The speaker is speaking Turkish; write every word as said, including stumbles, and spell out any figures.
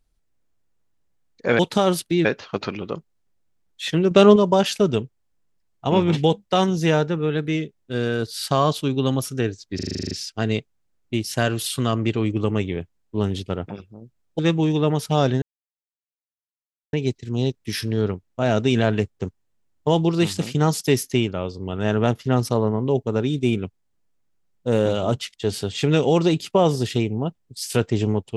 Evet, O tarz bir evet hatırladım. şimdi ben ona başladım Hı ama hı. bir bottan ziyade böyle bir e, SaaS uygulaması deriz biz. Hani bir servis sunan bir uygulama gibi kullanıcılara. Hı hı. O web uygulaması haline getirmeyi düşünüyorum. Bayağı da ilerlettim. Ama burada Hı işte hı. finans desteği lazım bana. Yani ben finans alanında o kadar iyi değilim e, Hı hı. açıkçası. Şimdi orada iki bazlı şeyim var. Strateji motoru.